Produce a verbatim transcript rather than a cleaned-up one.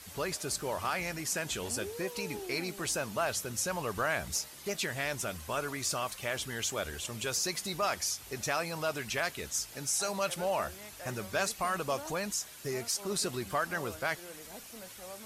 Place to score high-end essentials at fifty to eighty percent less than similar brands. Get your hands on buttery soft cashmere sweaters from just sixty bucks, Italian leather jackets, and so much more. And the best part about Quince, they exclusively partner with factory